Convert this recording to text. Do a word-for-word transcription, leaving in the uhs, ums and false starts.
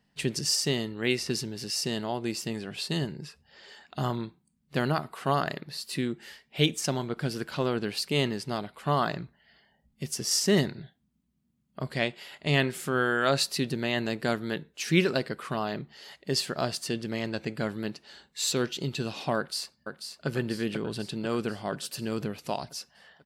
Hatred's a sin. Racism is a sin. All these things are sins. Um, they're not crimes. To hate someone because of the color of their skin is not a crime. It's a sin. Okay? And for us to demand that government treat it like a crime is for us to demand that the government search into the hearts of individuals and to know their hearts, to know their thoughts.